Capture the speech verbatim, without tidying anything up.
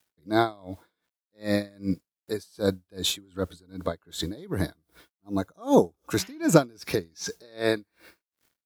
now, and it said that she was represented by Christina Abraham. I'm like, oh, Christina's on this case. And